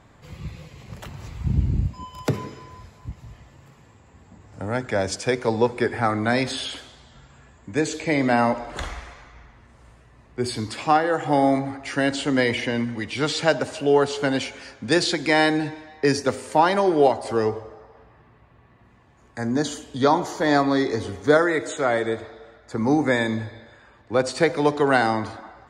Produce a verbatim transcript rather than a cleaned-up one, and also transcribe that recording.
All right, guys, take a look at how nice this came out. This entire home transformation. We just had the floors finished. This, again, is the final walkthrough. And this young family is very excited to move in. Let's take a look around.